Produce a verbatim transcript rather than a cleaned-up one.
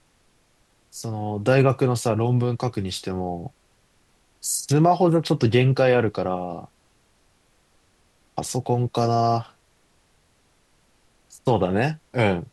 その、大学のさ、論文書くにしても、スマホじゃちょっと限界あるから、パソコンかな。そうだね。うん。